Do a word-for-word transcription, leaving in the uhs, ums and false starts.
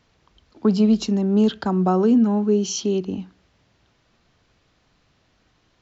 удивительный мир камбалы новые серии